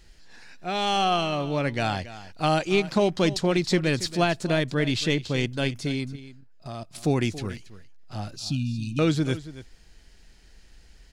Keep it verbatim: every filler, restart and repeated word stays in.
Oh, what a guy. Uh, Ian Cole played twenty-two minutes flat tonight. Brady Shea played nineteen forty-three. Uh, so those are the